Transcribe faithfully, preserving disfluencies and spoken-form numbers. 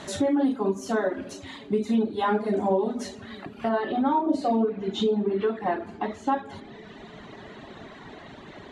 Extremely concerned between young and old. Uh, in almost all of the genes we look at, except